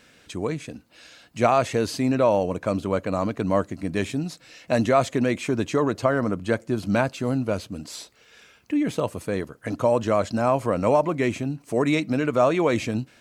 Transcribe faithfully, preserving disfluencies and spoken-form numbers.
situation. Josh has seen it all when it comes to economic and market conditions, and Josh can make sure that your retirement objectives match your investments. Do yourself a favor and call Josh now for a no-obligation, forty-eight minute evaluation.